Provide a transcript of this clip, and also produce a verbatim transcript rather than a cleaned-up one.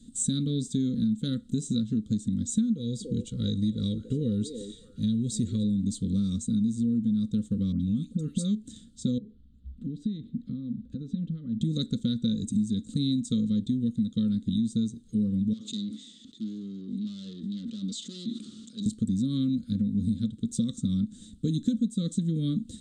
sandals do. And in fact, this is actually replacing my sandals, which I leave outdoors, and we'll see how long this will last. And this has already been out there for about a month or so. So we'll see. Um, at the same time, I do like the fact that it's easy to clean. So if I do work in the garden, I could use this. Or if I'm walking to my, you know, down the street, I just put these on. I don't really have to put socks on. But you could put socks if you want.